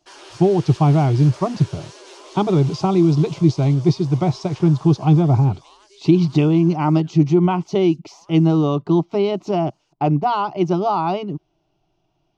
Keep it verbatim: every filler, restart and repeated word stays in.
four to five hours in front of her. And by the way, that Sally was literally saying, this is the best sexual intercourse I've ever had. She's doing amateur dramatics in the local theatre. And that is a line